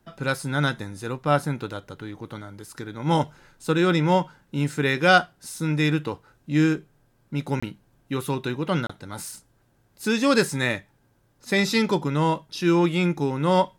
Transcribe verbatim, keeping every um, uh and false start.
プラス ななてんゼロパーセント だったということなんですけれども、それよりもインフレが進んでいるという見込み、予想ということになっています。通常ですね、先進国の中央銀行の